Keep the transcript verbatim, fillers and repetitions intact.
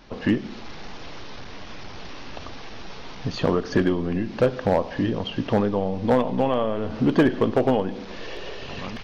Appuie. Et si on veut accéder au menu, tac, on appuie. Ensuite, on est dans, dans, la, dans la, le téléphone proprement dit.